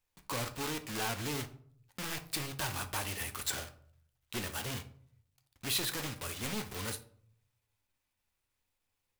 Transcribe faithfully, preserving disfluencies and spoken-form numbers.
corporate लाभले मलाई चिन्तामा पारिरहेको छ, किनभने विशेष गरी पहिले नै बोनस